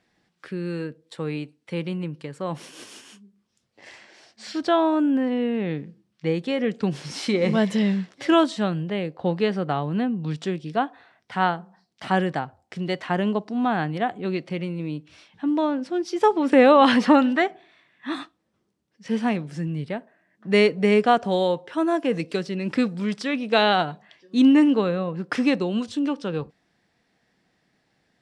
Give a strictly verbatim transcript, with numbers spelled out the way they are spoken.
그 저희 대리님께서 수전을 네 개를 동시에 맞아요. 틀어주셨는데 거기에서 나오는 물줄기가 다 다르다. 근데 다른 것뿐만 아니라 여기 대리님이 한번 손 씻어보세요 하셨는데 헉, 세상에 무슨 일이야? 내, 내가 더 편하게 느껴지는 그 물줄기가 있는 거예요. 그게 너무 충격적이었고